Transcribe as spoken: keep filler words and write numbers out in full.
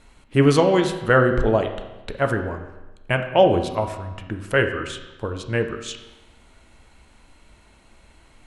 He was always very polite to everyone, and always offering to do favors for his neighbors.